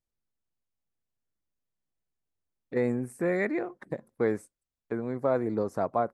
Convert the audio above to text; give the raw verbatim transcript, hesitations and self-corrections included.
¿En serio? Pues es muy fácil, los zapatos.